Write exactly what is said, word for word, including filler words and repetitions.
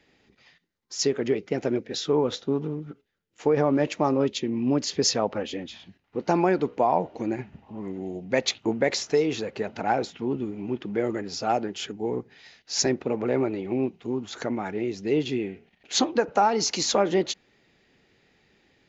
cerca de oitenta mil pessoas, tudo. Foi realmente uma noite muito especial pra gente. O tamanho do palco, né? O, back, o backstage aqui atrás, tudo muito bem organizado. A gente chegou sem problema nenhum, tudo, os camarins, desde... São detalhes que só a gente